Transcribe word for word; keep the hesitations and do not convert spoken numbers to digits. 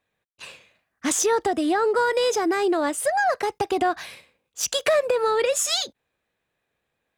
足音でよん号ねじゃないのはすぐ分かったけど、指揮官でも嬉しい。